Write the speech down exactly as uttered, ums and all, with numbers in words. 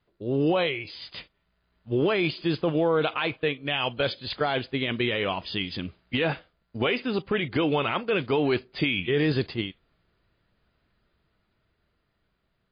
Waste. Waste is the word I think now best describes the N B A offseason. Yeah, waste is a pretty good one. I'm going to go with T. It is a T.